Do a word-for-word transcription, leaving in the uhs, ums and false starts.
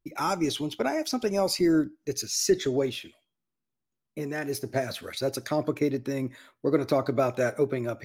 the obvious ones, but I have something else here that's a situational, and that is the pass rush. That's a complicated thing. We're going to talk about that opening up